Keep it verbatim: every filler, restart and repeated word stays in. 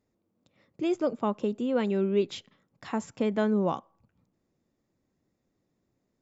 please look for Katie when you reach Cuscaden Walk